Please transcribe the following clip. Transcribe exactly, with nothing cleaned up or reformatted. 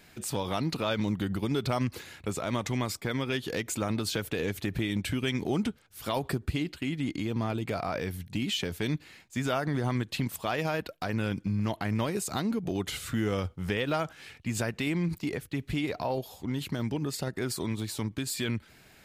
jetzt vorantreiben und gegründet haben. Das ist einmal Thomas Kemmerich, Ex-Landeschef der F D P in Thüringen, und Frauke Petri, die ehemalige AfD-Chefin. Sie sagen, wir haben mit Team Freiheit eine, ein neues Angebot für Wähler, die seitdem die F D P auch nicht mehr im Bundestag ist und sich so ein bisschen